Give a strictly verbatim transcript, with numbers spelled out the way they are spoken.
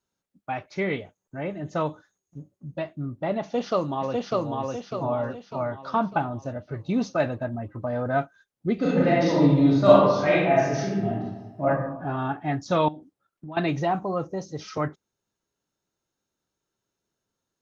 bacteria, right? And so be beneficial molecules, molecules or, or compounds that are produced by the gut microbiota, we could potentially use those, right, as a treatment. Or uh, and so one example of this is short